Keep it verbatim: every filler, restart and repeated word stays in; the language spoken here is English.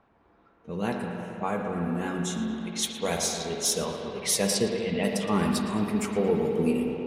The lack of fiber in Mountain expresses itself with excessive and at times uncontrollable bleeding.